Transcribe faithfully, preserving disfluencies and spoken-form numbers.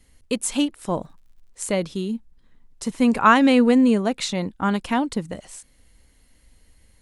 "It's hateful," said he, "to think I may win the election on account of this."